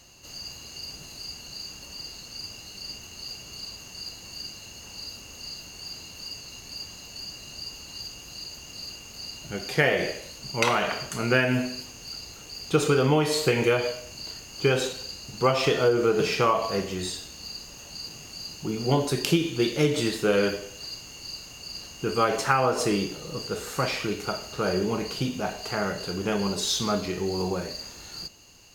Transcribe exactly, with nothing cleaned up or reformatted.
Okay, all right, and then just with a moist finger, just brush it over the sharp edges. We want to keep the edges though, the vitality of the freshly cut clay. We want to keep that character. We don't want to smudge it all away.